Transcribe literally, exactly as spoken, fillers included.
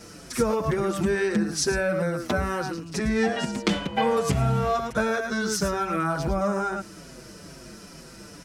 Scorpios with seven thousand tears, rose up at the sunrise one.